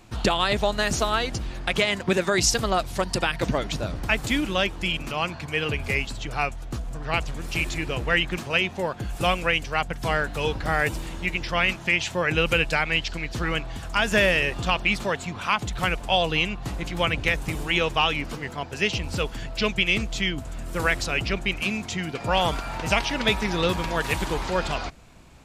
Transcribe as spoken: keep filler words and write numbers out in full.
dive on their side, again with a very similar front-to-back approach though. I do like the non-committal engage that you have from G two though, where you can play for long-range rapid-fire go cards. You can try and fish for a little bit of damage coming through, and as a top esports you have to kind of all in if you want to get the real value from your composition. So jumping into the Rek'Sai, jumping into the Braum is actually going to make things a little bit more difficult for top.